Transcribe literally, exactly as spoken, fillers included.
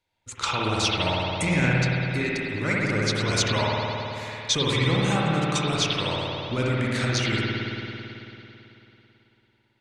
cholesterol, and it regulates cholesterol. So if you don't have enough cholesterol, whether because you're